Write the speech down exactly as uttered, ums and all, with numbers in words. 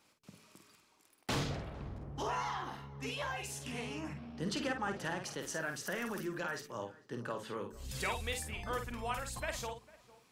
The Ice King! Didn't you get my text? It said I'm staying with you guys. Oh, didn't go through. Don't miss the Earth and Water special.